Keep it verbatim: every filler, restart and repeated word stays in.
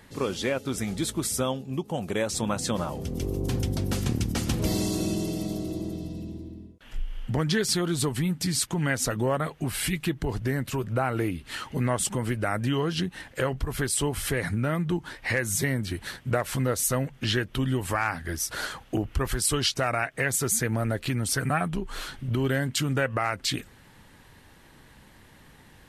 Projetos em discussão no Congresso Nacional. Bom dia, senhores ouvintes. Começa agora o Fique por Dentro da Lei. O nosso convidado de hoje é o professor Fernando Rezende, da Fundação Getúlio Vargas. O professor estará essa semana aqui no Senado durante um debate